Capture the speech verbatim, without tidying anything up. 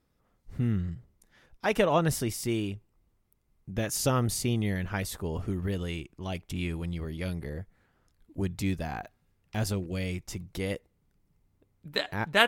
Hmm. I could honestly see that some senior in high school who really liked you when you were younger would do that as a way to get that. At, that's